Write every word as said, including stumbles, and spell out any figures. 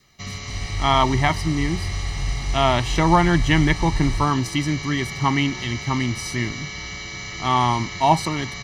uh, we have some news. Uh, showrunner Jim Mickle confirms season three is coming and coming soon. Um, also in